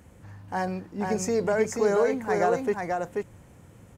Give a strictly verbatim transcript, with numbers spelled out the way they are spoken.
And you can and see it very clearly. I got a fish. I got a fish.